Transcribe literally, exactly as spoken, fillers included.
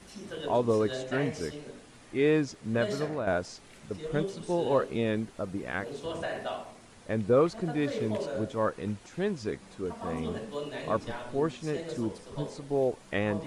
although extrinsic, is nevertheless the principle or end of the action, and those conditions which are intrinsic to a thing are proportionate to its principle and